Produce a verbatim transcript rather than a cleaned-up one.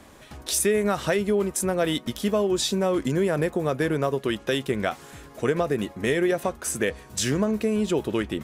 規制が廃業につながり行き場を失う犬や猫が出るなどといった意見がこれまでにメールやファックスでじゅうまんけん以上届いています。